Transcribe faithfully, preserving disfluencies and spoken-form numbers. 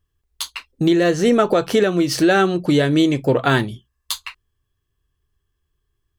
Ni lazima kwa kila Muislamu kuiamini Qur'ani.